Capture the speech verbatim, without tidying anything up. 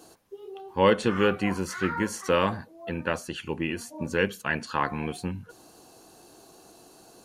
Heute wird dieses Register, in das sich Lobbyisten selbst eintragen müssen.